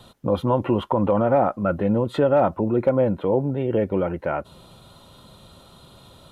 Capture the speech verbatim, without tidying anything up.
Nos non plus condonara, ma denunciara publicamente omne irregularitate.